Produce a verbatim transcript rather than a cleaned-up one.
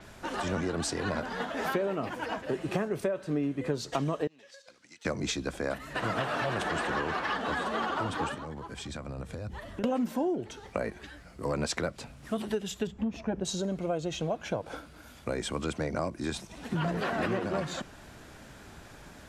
Did you not hear him saying that? Fair enough. But you can't refer to me because I'm not in this. But you tell me she's affair. How am I supposed to know? How am I supposed to know if she's having an affair? It'll unfold. Right. Go in the script. No, there's, there's no script. This is an improvisation workshop. Right, so we're just making it up. You just... yeah, yes.